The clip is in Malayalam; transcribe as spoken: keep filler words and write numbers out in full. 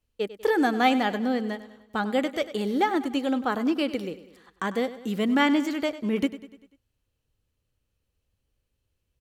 എത്ര നന്നായി നടന്നു എന്ന് പങ്കെടുത്ത എല്ലാ അതിഥികളും പറഞ്ഞു കേട്ടില്ലേ? അത് ഇവന്റ് മാനേജരുടെ മിടു